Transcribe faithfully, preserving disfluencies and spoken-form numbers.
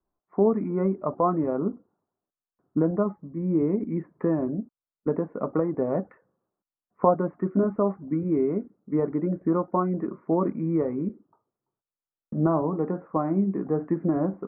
four E I upon L. Length of B A is ten. Let us apply that. For the stiffness of B A, we are getting zero point four E I. Now let us find the stiffness